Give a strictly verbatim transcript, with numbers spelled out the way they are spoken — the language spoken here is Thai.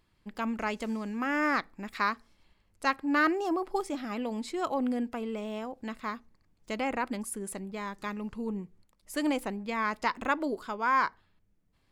กำไรจำนวนมากนะคะจากนั้นเนี่ยเมื่อผู้เสียหายหลงเชื่อโอนเงินไปแล้วนะคะจะได้รับหนังสือสัญญาการลงทุนซึ่งในสัญญาจะระบุค่ะว่า